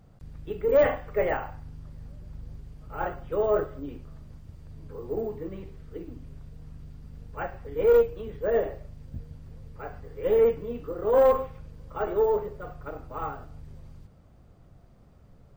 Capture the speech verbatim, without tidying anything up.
и грецкая. Картежник, блудный сын, последний же, последний грош корежится в карман.